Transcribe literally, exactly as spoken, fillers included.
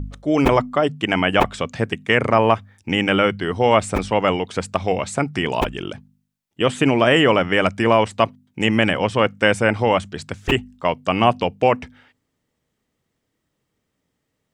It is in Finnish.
kuunnella kaikki nämä jaksot heti kerralla, niin ne löytyy H S N-sovelluksesta H S N-tilaajille. Jos sinulla ei ole vielä tilausta, niin mene osoitteeseen h s piste f i kautta natopod